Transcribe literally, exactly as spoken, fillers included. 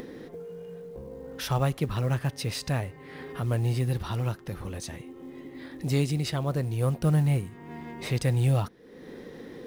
সবাইকে ভালো রাখার চেষ্টায় আমরা নিজেদের ভালো রাখতে ভুলে যাই। যে জিনিস আমাদের নিয়ন্ত্রণে নেই সেটা নিয়েও